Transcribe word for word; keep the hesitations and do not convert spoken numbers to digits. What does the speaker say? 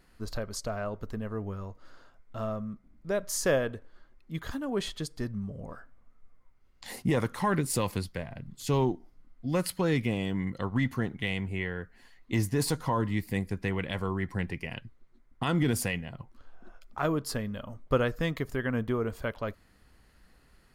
this type of style, but they never will. Um, that said, you kind of wish it just did more. Yeah, the card itself is bad. So let's play a game, a reprint game here. Is this a card you think that they would ever reprint again? I'm going to say no. I would say no. But I think if they're going to do an effect like